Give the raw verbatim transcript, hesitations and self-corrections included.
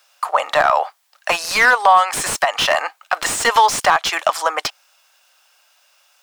window, a year-long suspension of the civil statute of limitations.